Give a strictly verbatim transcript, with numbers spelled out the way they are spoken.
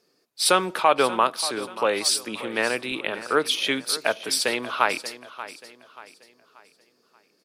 Some kadomatsu place the humanity and earth shoots at the same height.